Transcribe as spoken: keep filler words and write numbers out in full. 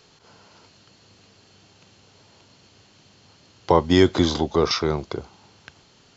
побег из лукашенко